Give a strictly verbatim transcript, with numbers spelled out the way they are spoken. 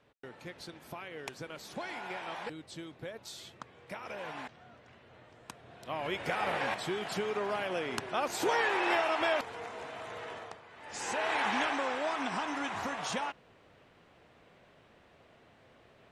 Kicks and fires and a swing and a two two pitch. Got him. Oh, he got him. two two to Riley. A swing and a miss. Save number one hundred for John.